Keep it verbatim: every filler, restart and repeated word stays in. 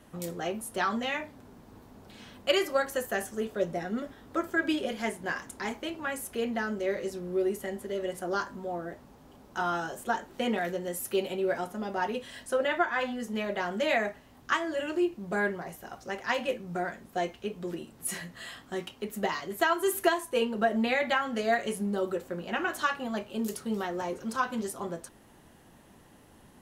on your legs down there. It has worked successfully for them, but for me it has not. I think my skin down there is really sensitive, and it's a lot more uh it's a lot thinner than the skin anywhere else on my body. So whenever I use Nair down there, I literally burn myself. Like, I get burned, like it bleeds. Like, it's bad. It sounds disgusting, but Nair down there is no good for me. And I'm not talking like in between my legs, I'm talking just on the top.